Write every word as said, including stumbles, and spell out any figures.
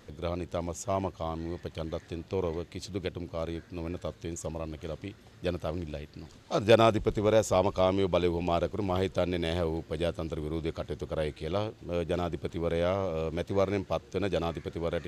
ග්‍රහණ ඉතාම සාමකාමීව ප්‍රචණ්ඩත්වයෙන් තොරව කිසිදු ගැටුම්කාරියෙක් නොවන තත්ත්වයෙන් සමරන්න කියලා අපි ජනතාවගෙන් ඉල්ලා හිටිනවා. අද ජනාධිපතිවරයා සාමකාමීව බලය වමාර කරු මම හිතන්නේ නැහැ ਉਹ ප්‍රජාතන්ත්‍ර විරෝධී කටයුතු කරයි කියලා. ජනාධිපතිවරයා මැතිවරණයෙන් පත්වන ජනාධිපතිවරයාට